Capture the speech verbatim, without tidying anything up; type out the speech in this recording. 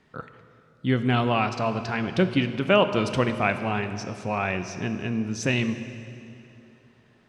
You have now lost all the time it took you to develop those twenty-five lines of flies, and, and the same